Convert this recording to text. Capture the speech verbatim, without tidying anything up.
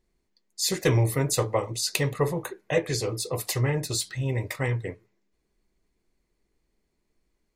Certain movements or bumps can provoke episodes of tremendous pain and cramping.